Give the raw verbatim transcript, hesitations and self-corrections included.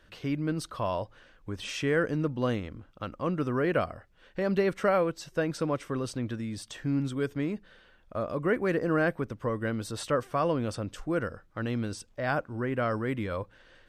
Caedmon's Call with Share in the Blame on Under the Radar. Hey, I'm Dave Trout. Thanks so much for listening to these tunes with me. Uh, a great way to interact with the program is to start following us on Twitter. Our name is at Radar Radio.